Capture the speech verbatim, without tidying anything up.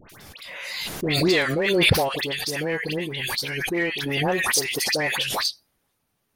We are mainly fought against the American Indians during the period of the United States expansions.